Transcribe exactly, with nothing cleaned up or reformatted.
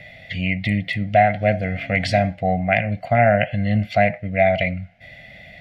Due to bad weather, for example, might require an in-flight rerouting.